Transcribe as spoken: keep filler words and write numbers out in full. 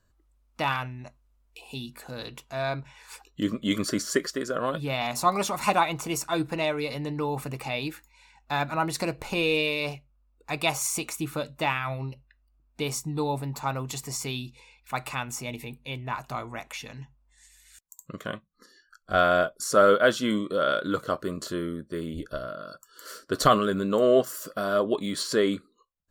than he could. Um, you can you can see sixty, is that right? Yeah, so I'm going to sort of head out into this open area in the north of the cave, um, and I'm just going to peer, I guess, sixty foot down this northern tunnel just to see if I can see anything in that direction. Okay. Uh, so as you uh, look up into the uh, the tunnel in the north, uh, what you see